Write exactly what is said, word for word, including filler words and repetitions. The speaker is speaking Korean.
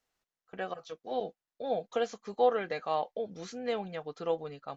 그래가지고, 어, 그래서 그거를 내가, 어, 무슨 내용이냐고 들어보니까